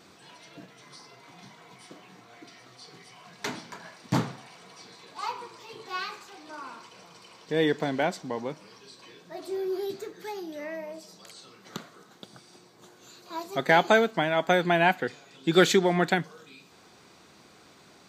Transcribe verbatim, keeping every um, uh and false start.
Yeah, you're playing basketball, bud. But you need to play yours. Okay, I'll play with mine. I'll play with mine after. You go shoot one more time.